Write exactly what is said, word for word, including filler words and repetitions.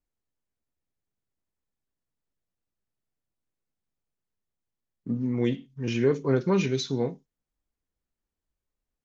Oui, j'y vais, honnêtement, j'y vais souvent.